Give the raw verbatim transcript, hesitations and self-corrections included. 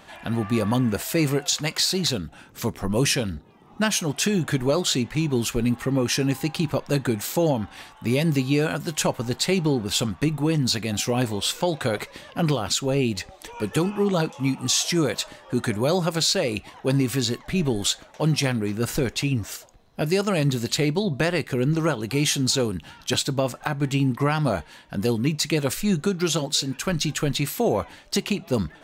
and will be among the favourites next season for promotion. National two could well see Peebles winning promotion if they keep up their good form. They end the year at the top of the table with some big wins against rivals Falkirk and Lass Wade. But don't rule out Newton Stewart, who could well have a say when they visit Peebles on January the thirteenth. At the other end of the table, Berwick are in the relegation zone, just above Aberdeen Grammar, and they'll need to get a few good results in twenty twenty-four to keep them